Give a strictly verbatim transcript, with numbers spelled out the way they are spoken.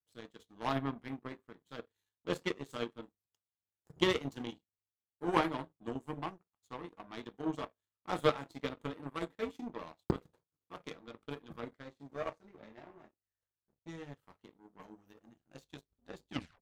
So just lime and pink grapefruit. So let's get this open. Get it into me. Oh, hang on. Northern Monk. Sorry, I made the balls up. I was actually going to put it in a vocation glass, but fuck it. I'm going to put it in a vocation glass anyway now, aren't I? Yeah, fuck it. We'll roll with it. Let's just, let's just